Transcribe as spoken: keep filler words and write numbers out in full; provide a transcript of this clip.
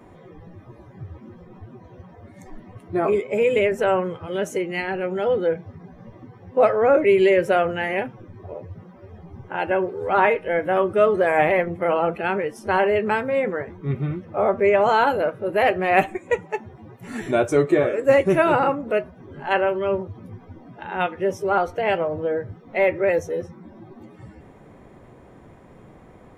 No. He, he lives on, let's see now, I don't know the what road he lives on now. I don't write or don't go there. I haven't for a long time. It's not in my memory. Mm-hmm. Or Bill either, for that matter. That's okay. They come, but I don't know. I've just lost out on their addresses.